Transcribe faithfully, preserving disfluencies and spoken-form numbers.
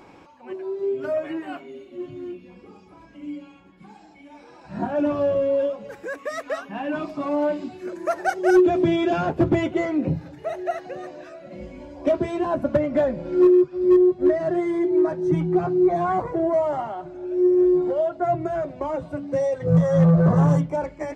Hello hello कौन? कबीरा speaking, कबीरा speaking. मेरी मच्छी का क्या हुआ? वो तो मैं मस्त तेल के फ्राई करके